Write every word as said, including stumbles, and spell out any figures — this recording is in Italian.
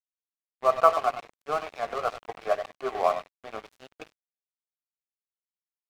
Guardava una divisione e allora scoprì le due vuote, meno visibili,